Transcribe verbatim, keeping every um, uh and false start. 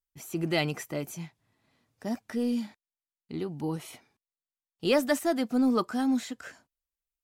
Всегда не кстати. Как и любовь. Я с досадой пнула камушек,